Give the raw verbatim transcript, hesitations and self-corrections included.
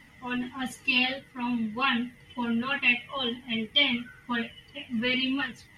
On a scale from one for not at all and ten for very much,